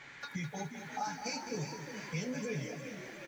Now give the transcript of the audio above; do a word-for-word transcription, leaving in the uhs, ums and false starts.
People, I hate you in the video.